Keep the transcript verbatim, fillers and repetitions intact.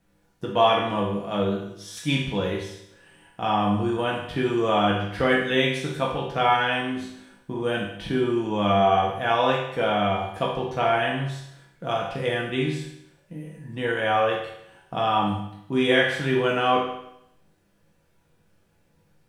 the bottom of a ski place. Um, we went to uh, Detroit Lakes a couple times. We went to uh, Alec uh, a couple times, uh, to Andy's, near Alec. Um, we actually went out